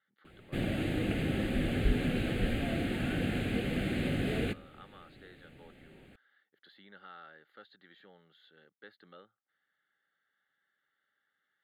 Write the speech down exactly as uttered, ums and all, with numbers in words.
Amager Stadion, hvor de jo efter sigende har første divisions bedste mad.